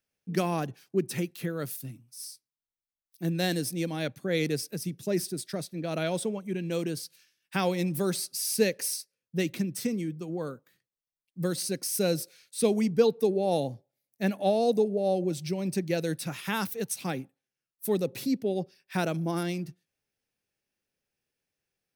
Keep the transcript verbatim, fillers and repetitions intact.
God would take care of things. And then as Nehemiah prayed, as, as he placed his trust in God, I also want you to notice how in verse six, they continued the work. Verse six says, so we built the wall, and all the wall was joined together to half its height, for the people had a mind